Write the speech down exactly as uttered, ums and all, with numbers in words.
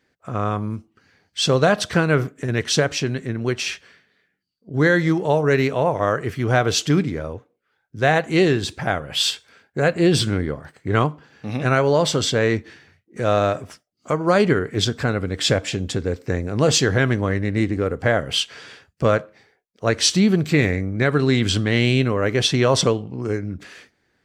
Um, so that's kind of an exception in which where you already are, if you have a studio, that is Paris. That is New York, you know? Mm-hmm. And I will also say uh, a writer is a kind of an exception to that thing, unless you're Hemingway and you need to go to Paris. But like Stephen King never leaves Maine, or I guess he also, in,